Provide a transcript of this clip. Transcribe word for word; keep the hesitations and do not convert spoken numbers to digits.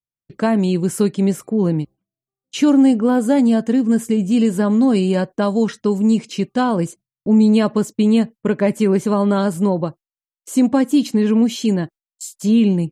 и высокими скулами. Черные глаза неотрывно следили за мной, и от того, что в них читалось, у меня по спине прокатилась волна озноба. Симпатичный же мужчина, стильный,